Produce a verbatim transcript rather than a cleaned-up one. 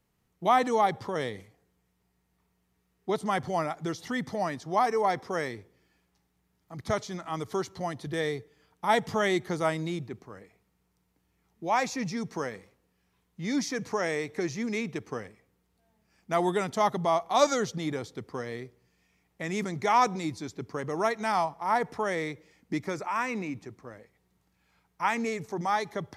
Why do I pray? What's my point? There's three points. Why do I pray? I'm touching on the first point today. I pray because I need to pray. Why should you pray? You should pray because you need to pray. Now we're going to talk about others need us to pray, and even God needs us to pray. But right now, I pray because I need to pray. I need for my